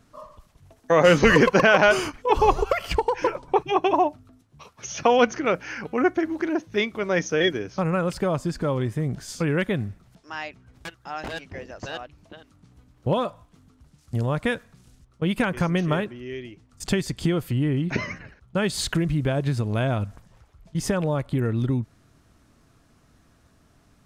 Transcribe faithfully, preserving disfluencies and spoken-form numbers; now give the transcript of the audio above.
Bro, look at that! Oh my god! Someone's gonna... What are people gonna think when they say this? I don't know, let's go ask this guy what he thinks. What do you reckon? Mate, I don't think he goes outside. What? You like it? Well, you can't come in, mate. Beauty. It's too secure for you. No scrimpy badges allowed. You sound like you're a little...